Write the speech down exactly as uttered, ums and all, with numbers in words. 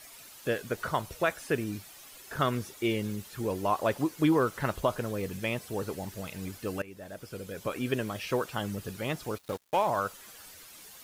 the the complexity comes into a lot. Like we, we were kind of plucking away at Advance Wars at one point, and we've delayed that episode a bit. But even in my short time with Advance Wars so far,